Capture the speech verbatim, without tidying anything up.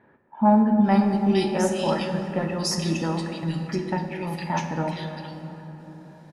Hongmeng Airport was scheduled to be built in the prefectural capital.